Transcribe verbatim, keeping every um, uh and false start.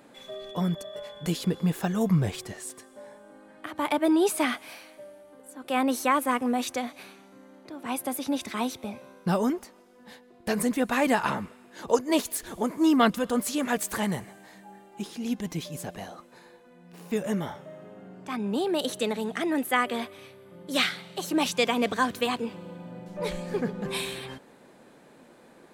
Und dich mit mir verloben möchtest. Aber Ebenezer, so gern ich ja sagen möchte, du weißt, dass ich nicht reich bin. Na und? Dann sind wir beide arm. Und nichts und niemand wird uns jemals trennen. Ich liebe dich, Isabel. Für immer. Dann nehme ich den Ring an und sage, ja, ich möchte deine Braut werden.